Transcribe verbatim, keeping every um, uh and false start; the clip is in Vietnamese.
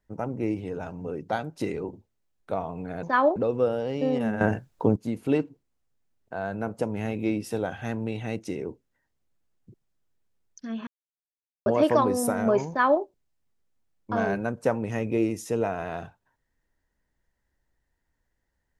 tám gi bi thì là mười tám triệu. Còn à, sáu. đối với Ừ. à, con G Flip à, năm trăm mười hai gi bi sẽ là hai mươi hai triệu. Hai hai. Ủa, Mua thấy iPhone con mười sáu mười sáu. mà Ừ. năm trăm mười hai gi bi sẽ là